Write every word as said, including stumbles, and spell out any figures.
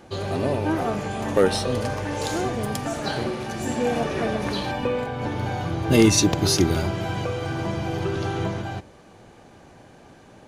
Ano? Person. Naisip ko sila.